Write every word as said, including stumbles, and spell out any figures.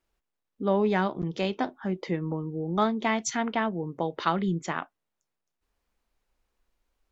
老友唔記得去屯門湖安街參加緩步跑練習